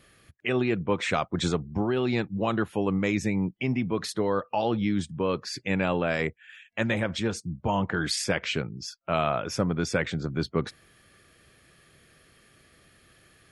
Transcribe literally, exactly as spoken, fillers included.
Iliad Bookshop, which is a brilliant, wonderful, amazing indie bookstore, all used books in L A. And they have just bonkers sections, uh, some of the sections of this book.